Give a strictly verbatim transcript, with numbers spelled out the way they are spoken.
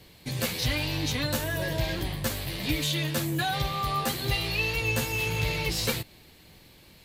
Danger, you should know.